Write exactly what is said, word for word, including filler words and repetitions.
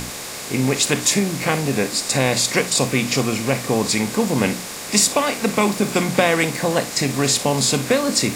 in which the two candidates tear strips off each other's records in government, despite the both of them bearing collective responsibility